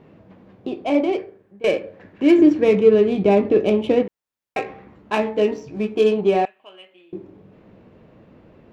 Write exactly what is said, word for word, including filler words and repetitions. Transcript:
It added that this is regularly done to ensure that items retain their quality.